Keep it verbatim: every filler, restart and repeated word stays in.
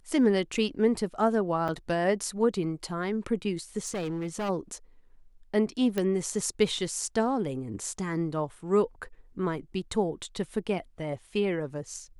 Similar treatment of other wild birds would in time produce the same result, and even the suspicious starling and stand-off rook might be taught to forget their fear of us.